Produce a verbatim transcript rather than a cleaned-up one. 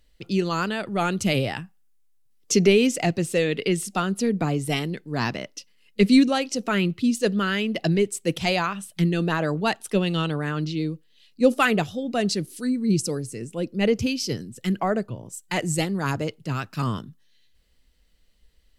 Ilana Rantea. Today's episode is sponsored by Zen Rabbit. If you'd like to find peace of mind amidst the chaos and no matter what's going on around you, you'll find a whole bunch of free resources like meditations and articles at zen rabbit dot com.